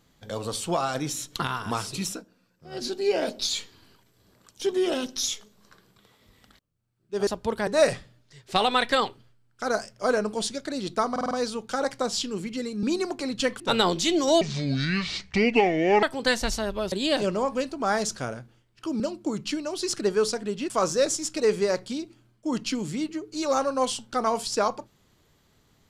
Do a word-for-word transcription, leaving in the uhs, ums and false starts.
Elza Soares, ah, uma sim. artista. É Juliette. Juliette. Deve essa porcaria. Fala, Marcão. Cara, olha, não consigo acreditar, mas, mas o cara que tá assistindo o vídeo, ele mínimo que ele tinha que... Ah, não, de novo isso, toda hora. Acontece essa porcaria? Eu não aguento mais, cara. Não curtiu e não se inscreveu, você acredita? Fazer é se inscrever aqui, curtir o vídeo e ir lá no nosso canal oficial pra...